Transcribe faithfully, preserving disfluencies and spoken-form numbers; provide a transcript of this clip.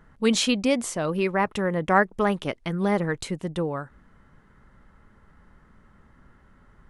When she did so, he wrapped her in a dark blanket and led her to the door.